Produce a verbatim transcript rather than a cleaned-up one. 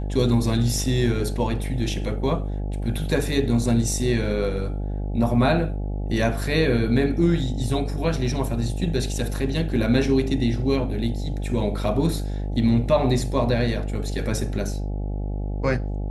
tu vois, dans un lycée euh, sport-études, je sais pas quoi. Tu peux tout à fait être dans un lycée euh, normal. Et après, euh, même eux, ils, ils encouragent les gens à faire des études parce qu'ils savent très bien que la majorité des joueurs de l'équipe, tu vois, en Crabos, ils montent pas en espoir derrière, tu vois, parce qu'il n'y a pas assez de place. Ouais.